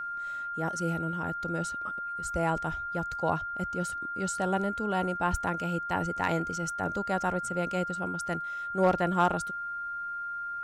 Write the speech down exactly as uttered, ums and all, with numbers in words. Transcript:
Ja siihen on haettu myös STEAlta jatkoa, että jos, jos sellainen tulee, niin päästään kehittämään sitä entisestään. Tukea tarvitsevien kehitysvammaisten nuorten harrastus